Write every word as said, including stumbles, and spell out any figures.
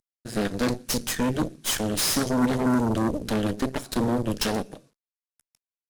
vers d'altitude sur le Cerro Liromondo dans le département du Jalapa.